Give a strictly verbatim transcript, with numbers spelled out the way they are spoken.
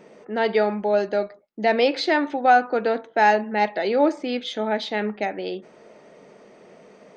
Nagyon boldog, de mégsem fuvalkodott fel, mert a jó szív sohasem kevés.